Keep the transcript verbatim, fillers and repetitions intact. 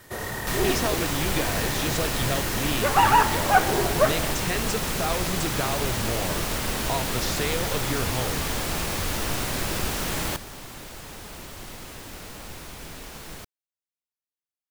He's helping you guys, just like he helped me a year ago, make tens of thousands of dollars more off the sale of your home.